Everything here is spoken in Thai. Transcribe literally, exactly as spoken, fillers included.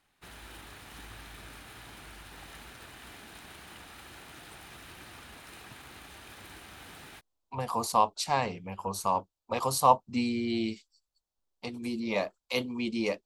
Microsoft ใช่ Microsoft Microsoft ดี Nvidia Nvidia